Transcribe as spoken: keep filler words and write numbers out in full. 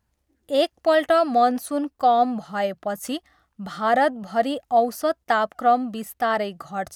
एकपल्ट मनसुन कम भएपछि भारतभरि औसत तापक्रम बिस्तारै घट्छ।